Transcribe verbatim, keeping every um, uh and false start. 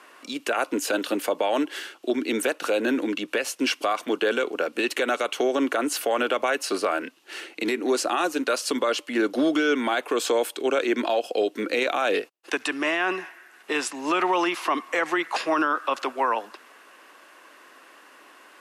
I-Datenzentren verbauen, um im Wettrennen um die besten Sprachmodelle oder Bildgeneratoren ganz vorne dabei zu sein. In den U S A sind das zum Beispiel Google, Microsoft oder eben auch OpenAI. The demand is literally from every corner of the world.